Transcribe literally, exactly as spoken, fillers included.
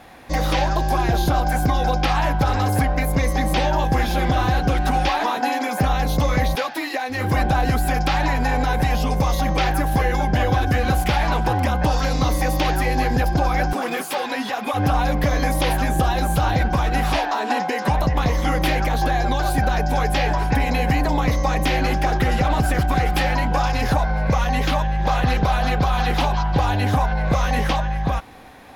Походу твоя шалка снова тает, она сыпет смесь бензова, выжимая дольку лайма. Они не знают, что их ждет, и я не выдаю все тайны. Ненавижу ваших братьев и убил Абеля с Каином. Подготовлен на все сто, тени мне вторят в унисон, и я глотаю колесо, слезаю за ебаний хоп. Они бегут от моих людей, каждая ночь съедает твой день. Ты не видел моих падений, как и я от всех твоих денег. Бани хоп, бани хоп, бани, бани, бани хоп, бани хоп, бани хоп.